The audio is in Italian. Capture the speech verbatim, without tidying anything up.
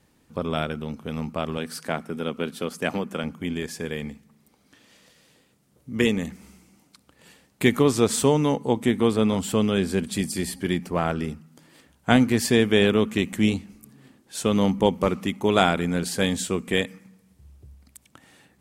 parlare, dunque non parlo ex cattedra, perciò stiamo tranquilli e sereni. Bene, che cosa sono o che cosa non sono esercizi spirituali? Anche se è vero che qui sono un po' particolari, nel senso che